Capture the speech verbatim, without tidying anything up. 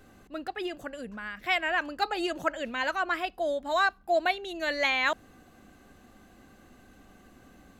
มึงก็ไปยืมคนอื่นมาแค่นั้นแหละมึงก็ไปยืมคนอื่นมาแล้วก็เอามาให้กูเพราะว่ากูไม่มีเงินแล้ว